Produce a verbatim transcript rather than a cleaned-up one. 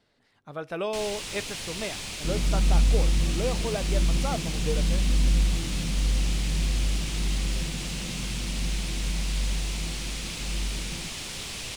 אבל אתה לא אפס או מאה, אתה לא הפסדת הכל, אתה לא יכול להגיע למצב במודל הזה.